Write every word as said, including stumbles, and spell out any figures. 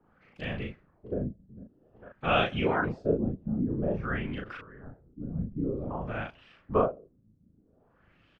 Andy. Good. Uh, you already said, like, you know, you're measuring your career, like, and all that, but